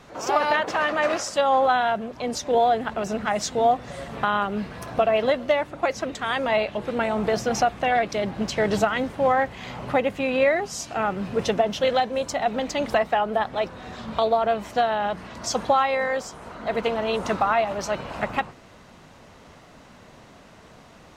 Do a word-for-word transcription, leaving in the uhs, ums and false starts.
So at that time, I was still um, in school, and I was in high school, um, but I lived there for quite some time. I opened my own business up there. I did interior design for quite a few years, um, which eventually led me to Edmonton, because I found that like a lot of the suppliers, everything that I needed to buy, I was like, I kept